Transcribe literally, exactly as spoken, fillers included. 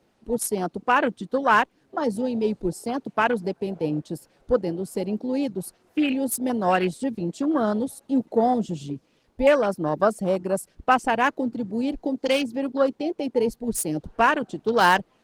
por cento para o titular, mais um vírgula cinco por cento para os dependentes, podendo ser incluídos filhos menores de vinte e um anos e o cônjuge. Pelas novas regras, passará a contribuir com três vírgula oitenta e três por cento para o titular,